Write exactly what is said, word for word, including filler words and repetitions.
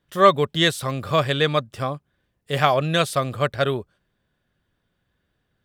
ଟ୍ର ଗୋଟିଏ ସଂଘ ହେଲେ ମଧ୍ୟ ଏହା ଅନ୍ୟ ସଂଘଠାରୁ